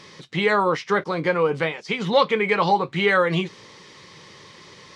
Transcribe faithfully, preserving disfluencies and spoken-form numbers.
Is Pierre or Strickland going to advance? He's looking to get a hold of Pierre, and he's